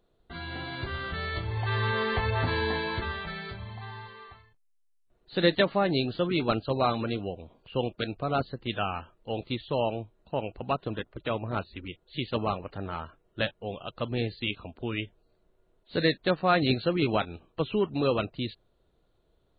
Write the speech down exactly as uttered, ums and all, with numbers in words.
เสด็จเจ้าฟ้าหญิงสวีวรรณสว่างมณีวงศ์ทรงเป็นพระราชธิดาองค์ที่สองของพระบาทสมเด็จพระเจ้ามหาสีวิตศรีสว่างวัฒนาและองค์อัครมเหสีคำพุยเสด็จเจ้าฟ้าหญิงสวีวรรณประสูติเมื่อวันที่